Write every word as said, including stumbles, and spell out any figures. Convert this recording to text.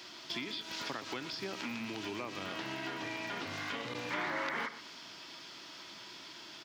sis, freqüència modulada.